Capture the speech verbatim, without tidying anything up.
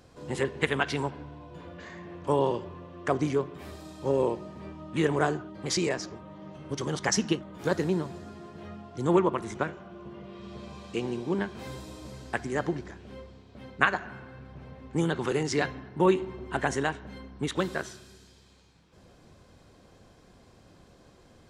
es el jefe máximo, o caudillo, o líder moral, mesías, mucho menos cacique. Yo ya termino y no vuelvo a participar en ninguna actividad pública, nada, ni una conferencia. Voy a cancelar mis cuentas.